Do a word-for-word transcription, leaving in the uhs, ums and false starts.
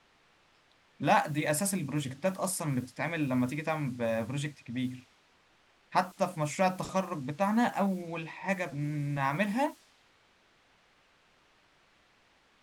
لا، دي اساس البروجكتات اصلا اللي بتتعمل لما تيجي تعمل ب- بروجكت كبير. حتى في مشروع التخرج بتاعنا اول حاجه بنعملها.